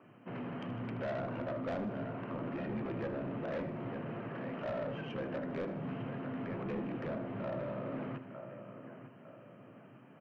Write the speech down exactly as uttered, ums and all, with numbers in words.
Kita harapkan kemudian ini berjalan baik uh, sesuai target, kemudian juga uh,